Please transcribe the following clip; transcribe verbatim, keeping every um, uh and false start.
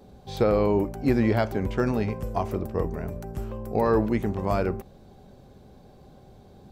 So either you have to internally offer the program, or we can provide a